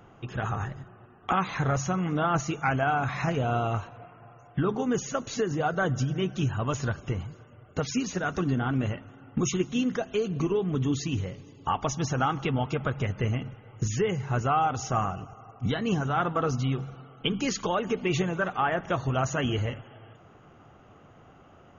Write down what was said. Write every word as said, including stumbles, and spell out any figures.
दिख रहा है। अहरसन नासी अला हया, लोगों में सबसे ज्यादा जीने की हवस रखते हैं। तफसीर सिरातुल जिनान में है, मुशरिकीन का एक गिरोह मजूसी है, आपस में सलाम के मौके पर कहते हैं जे हजार साल, यानी हजार बरस जियो। इनके इस कॉल के पेश नजर आयत का खुलासा यह है